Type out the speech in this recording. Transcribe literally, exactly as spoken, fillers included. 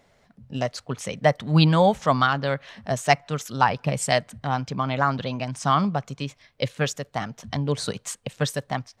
let's could say, that we know from other uh, sectors, like I said, anti-money laundering and so on, but it is a first attempt. And also it's a first attempt